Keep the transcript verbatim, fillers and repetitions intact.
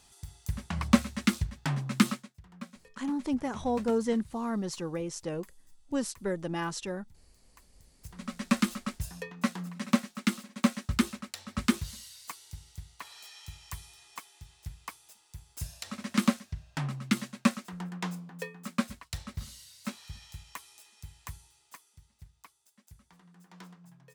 "I don't think that hole goes in far, Mister Raystoke," whispered the master.